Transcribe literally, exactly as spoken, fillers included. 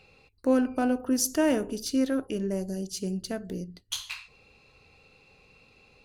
Pol pa lukristayo gicito i lega i ceng cabit